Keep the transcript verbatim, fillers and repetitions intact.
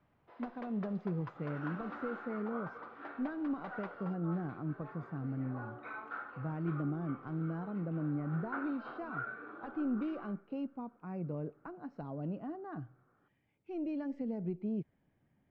Nakaramdam si Jose ng pagseselos nang maapektuhan na ang pagsasama nila. Valid naman ang naramdaman niya dahil siya at hindi ang K-pop idol ang asawa ni Ana. Hindi lang celebrity,